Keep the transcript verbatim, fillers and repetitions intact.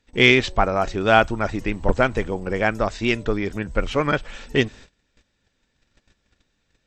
Es para la ciudad una cita importante, congregando a ciento diez mil personas en